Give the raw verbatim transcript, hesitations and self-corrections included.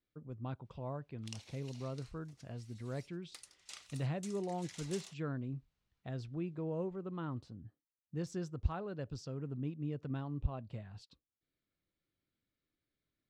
with Michael Clark and Caleb Rutherford as the directors, and to have you along for this journey as we go over the mountain. This is the pilot episode of the Meet Me at the Mountain podcast.